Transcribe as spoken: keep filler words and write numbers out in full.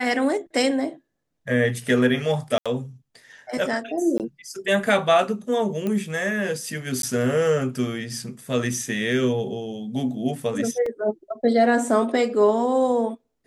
Era um E T, né? É, de que ela era imortal. É, mas Exatamente. isso tem acabado com alguns, né? Silvio Santos faleceu, o Gugu faleceu. A nova geração pegou.